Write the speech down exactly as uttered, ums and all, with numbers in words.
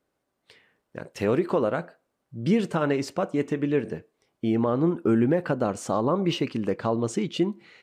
Yani teorik olarak bir tane ispat yetebilirdi. İmanın ölüme kadar sağlam bir şekilde kalması için